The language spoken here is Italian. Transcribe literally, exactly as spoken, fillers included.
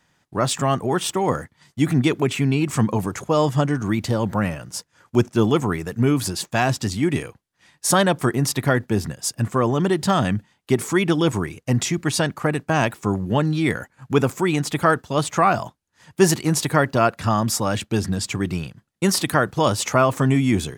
restaurant, or store, you can get what you need from over twelve hundred retail brands. With delivery that moves as fast as you do. Sign up for Instacart Business, and for a limited time, get free delivery and two percent credit back for one year with a free Instacart Plus trial. Visit instacart dot com slash business to redeem. Instacart Plus trial for new users.